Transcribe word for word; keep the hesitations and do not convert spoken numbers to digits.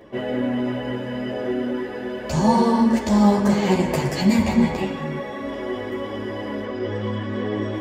遠く遠く遥か彼方まで